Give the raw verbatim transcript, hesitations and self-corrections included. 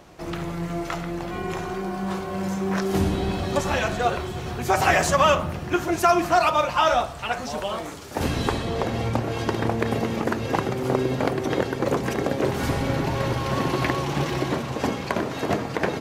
الفسحة يا رجال، الفسحة يا شباب، الفرنساوي صار على باب الحارة. حركوا شباب.